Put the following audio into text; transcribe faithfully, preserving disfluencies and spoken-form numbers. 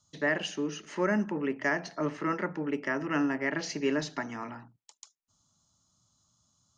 versos foren publicats al front republicà durant la Guerra Civil espanyola.